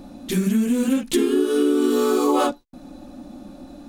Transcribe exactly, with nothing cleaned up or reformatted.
Do do do do do.